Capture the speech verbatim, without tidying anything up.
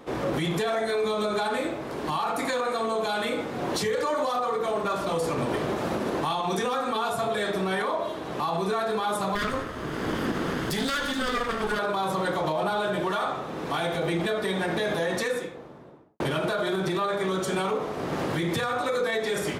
విద్యారంగంలో కానీ ఆర్థిక రంగంలో కానీ చేదోడు వాదోడుగా ఉండాల్సిన అవసరం ఉంది. ఆ ముదిరాజు మహాసభలు ఏతున్నాయో ఆ ముదిరాజు మహాసభలు జిల్లా జిల్లాలో ముదిరాజు మహాసభ యొక్క భవనాలన్నీ కూడా మా యొక్క విజ్ఞప్తి ఏంటంటే, దయచేసి మీరంతా వేరే జిల్లాలకు వెళ్ళి వచ్చినారు, విద్యార్థులకు దయచేసి